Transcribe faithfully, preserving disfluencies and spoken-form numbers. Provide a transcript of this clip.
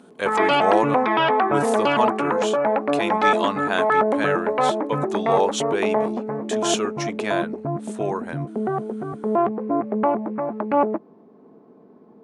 Every autumn, with the hunters, came the unhappy parents of the lost baby to search again for him.